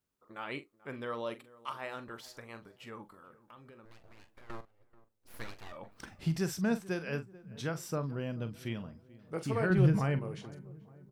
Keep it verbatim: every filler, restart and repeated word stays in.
night, and they're like, I understand the Joker. I'm gonna Fato. He dismissed it as just some random feeling. That's he what I do with his... my emotions.